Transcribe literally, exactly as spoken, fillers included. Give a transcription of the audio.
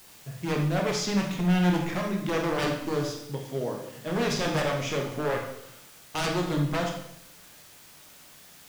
He had never seen a community come together like this before. And we've said that on the show before. I lived in a bunch